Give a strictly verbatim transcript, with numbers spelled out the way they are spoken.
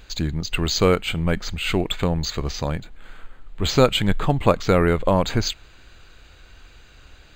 students to research and make some short films for the site, researching a complex area of art history